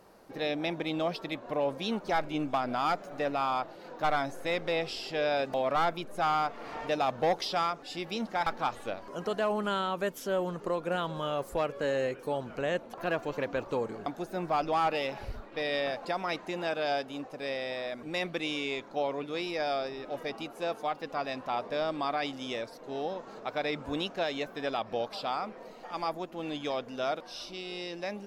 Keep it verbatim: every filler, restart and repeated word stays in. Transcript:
Membrii noștri provin chiar din Banat, de la Caransebeș, Oravița, de la Bocșa și vin ca acasă. Întotdeauna aveți un program foarte complet. Care a fost repertoriul? Am pus în valoare pe cea mai tânără dintre membrii corului, o fetiță foarte talentată, Mara Iliescu, a cărei bunică este de la Bocșa. Am avut un iodler și